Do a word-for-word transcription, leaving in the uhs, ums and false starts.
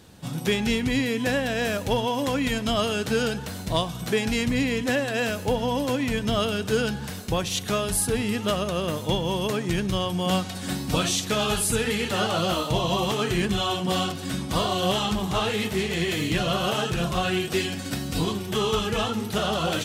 Benim ile oynadın, ah benim ile oynadın, başkasıyla oynama, başkasıyla oynama. Am haydi yar haydi, kunduram taş